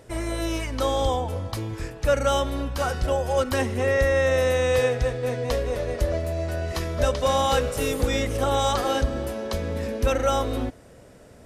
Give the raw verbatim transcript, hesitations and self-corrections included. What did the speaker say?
Karam ka to na he na ban chi mui than karam